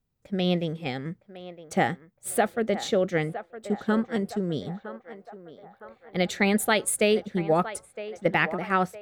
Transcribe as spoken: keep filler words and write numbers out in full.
commanding him to suffer the children to come unto me. In a trance-like state, he walked to the back of the house,